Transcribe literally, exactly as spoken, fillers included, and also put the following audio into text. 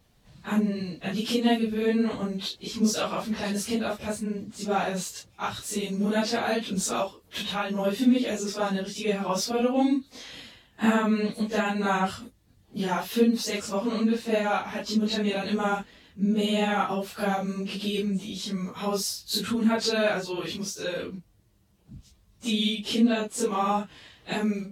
an, an die Kinder gewöhnen und ich musste auch auf ein kleines Kind aufpassen. Sie war erst achtzehn Monate alt und es war auch total neu für mich, also es war eine richtige Herausforderung. Ähm, und dann nach ja, fünf, sechs Wochen ungefähr hat die Mutter mir dann immer mehr Aufgaben gegeben, die ich im Haus zu tun hatte. Also ich musste die Kinderzimmer ähm,